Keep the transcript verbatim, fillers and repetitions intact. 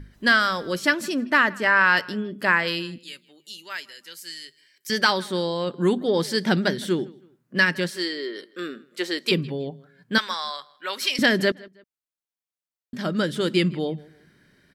那我相信大家应该也不意外的，就是知道说，如果是藤本树，那就是嗯，就是电波。那么龙信生的这藤本树的电波，